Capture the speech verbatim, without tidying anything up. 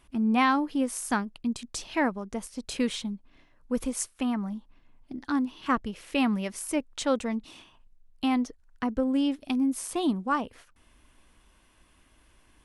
and now he is sunk into terrible destitution, with his family, an unhappy family of sick children, and, I believe, an insane wife.